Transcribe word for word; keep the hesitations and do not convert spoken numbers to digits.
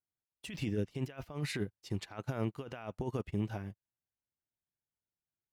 具体的添加方式请查看各大播客平台。